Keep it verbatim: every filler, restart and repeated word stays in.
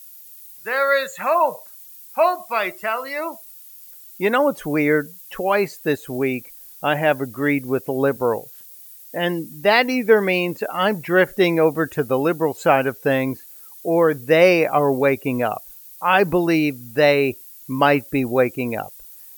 There is hope. Hope, I tell you. You know what's weird? Twice this week, I have agreed with the liberals. And that either means I'm drifting over to the liberal side of things, or they are waking up. I believe they might be waking up.